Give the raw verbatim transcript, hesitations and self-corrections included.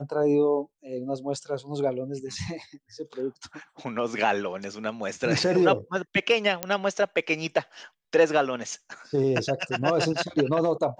traído eh, unas muestras, unos galones de ese, de ese producto. Unos galones, una muestra. ¿En serio? Una pequeña, una muestra pequeñita, tres galones. Sí, exacto. No, es en serio. No, no, tampoco.